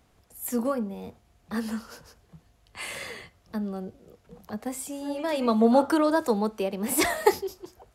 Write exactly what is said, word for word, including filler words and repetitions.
すごいね。あのあの私は今ももクロだと思ってやりました